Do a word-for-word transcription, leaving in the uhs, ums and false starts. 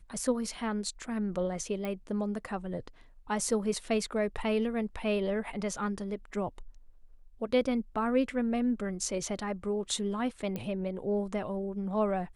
I saw his hands tremble as he laid them on the coverlet. I saw his face grow paler and paler, and his underlip drop. What dead and buried remembrances had I brought to life in him in all their olden horror?